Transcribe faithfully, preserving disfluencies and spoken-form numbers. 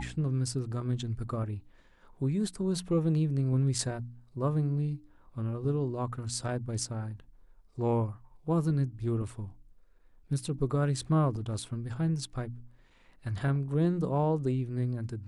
of Missus Gummidge and Peggotty, who used to whisper of an evening when we sat, lovingly, on our little locker side by side. Lor, wasn't it beautiful? Mister Peggotty smiled at us from behind his pipe, and Ham grinned all the evening and did